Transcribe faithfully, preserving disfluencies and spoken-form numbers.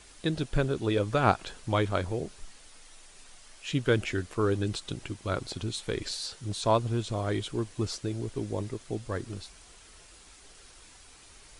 independently of that, might I hope?" She ventured for an instant to glance at his face, and saw that his eyes were glistening with a wonderful brightness.